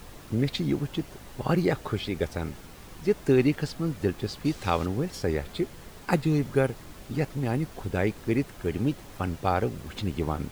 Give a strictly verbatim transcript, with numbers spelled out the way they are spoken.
مےٚ چھ یہ وٕچھتھ واریاہ خوشی گژھان ز تٲریخس منٛز دلچسپی تھاون وٲلۍ سیاح چھ عجٲیب گر یتھ میانہ کھُدایہ کٔرتھ کٔڑۍمٕتۍ فن پارٕ وٕچھنہ یوان۔